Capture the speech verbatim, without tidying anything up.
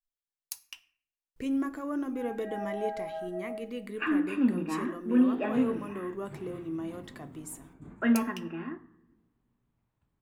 Piny ma kawuono biro bedo maliet ahinya gi digri pradek gi auchiel omiyo wakwayo mondo urwak lewni mayot kabisa. Hola Camila.